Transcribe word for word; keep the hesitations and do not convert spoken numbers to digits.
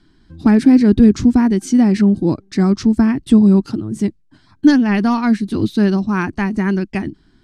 怀揣着对出发的期待生活，只要出发就会有可能性。那来到二十九岁的话，大家的感